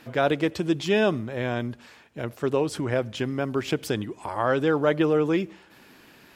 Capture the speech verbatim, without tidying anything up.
I've got to get to the gym. And, and for those who have gym memberships and you are there regularly,